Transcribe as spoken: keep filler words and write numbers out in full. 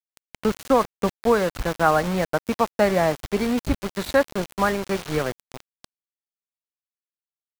То черт тупое, сказала. Нет, а ты повторяешь. Перенеси путешествие с маленькой девочкой.